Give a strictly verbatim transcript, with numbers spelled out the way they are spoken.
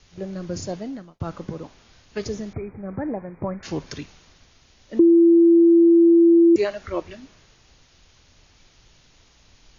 Problem number seven நம்ம பார்க்க போறோம், which is in page number eleven point four three. In problem